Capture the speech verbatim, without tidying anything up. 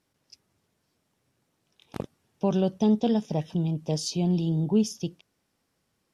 Por lo tanto la fragmentación lingüística